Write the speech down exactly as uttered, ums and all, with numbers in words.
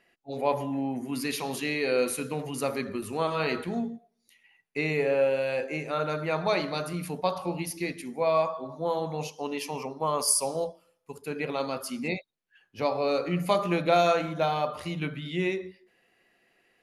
On va vous, vous échanger euh, ce dont vous avez besoin et tout. Et, euh, et un ami à moi, il m'a dit, il faut pas trop risquer, tu vois. Au moins, on, on échange au moins cent pour tenir la matinée. Genre, euh, une fois que le gars, il a pris le billet,